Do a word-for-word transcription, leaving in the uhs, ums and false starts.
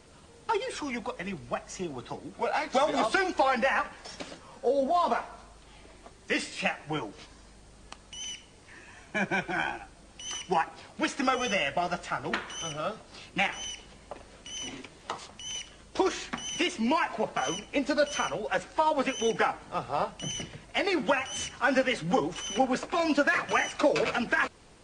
Are you sure you've got any wax here at all? Well, actually... Well, we'll I'll... soon find out. Or rather, this chap will. Right, whisk him over there by the tunnel. Uh-huh. Now, push this microphone into the tunnel as far as it will go. Uh-huh. Any wax under this roof will respond to that wax cord and that...